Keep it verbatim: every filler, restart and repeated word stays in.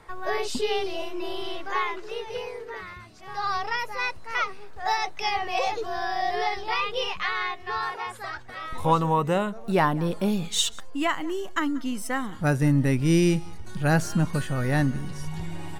وشيلني بامزي الماء راسك بكمل بلندگی انار ساق. خانواده یعنی عشق، یعنی انگیزه و زندگی رسم خوشایندی است.